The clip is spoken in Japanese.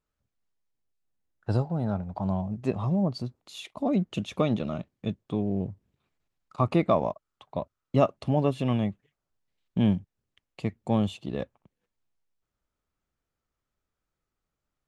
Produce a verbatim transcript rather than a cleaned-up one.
え、どこになるのかな。で、浜松近いっちゃ近いんじゃない？えっと、掛川とか。いや、友達のね、うん、結婚式で。